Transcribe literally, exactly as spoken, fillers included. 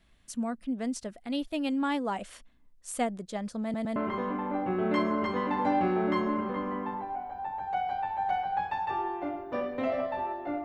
more convinced of anything in my life," said the gentleman.